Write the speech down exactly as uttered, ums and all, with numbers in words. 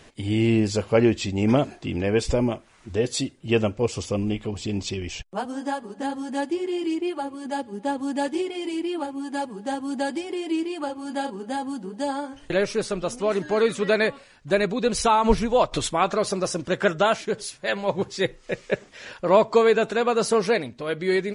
i zahvaljujući njima, tim nevestama, deci, jedan posto stanovnika u Sjenici je više. Rešio sam da stvorim porodicu, da ne, da ne budem sam u životu. Smatrao sam da sam prekrdašio sve moguće rokove, da treba da se oženim. To je bio jedin,